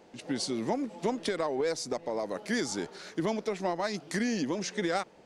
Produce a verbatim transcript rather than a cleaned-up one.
A gente precisa, vamos, vamos tirar o S da palavra crise e vamos transformar em C R I, vamos criar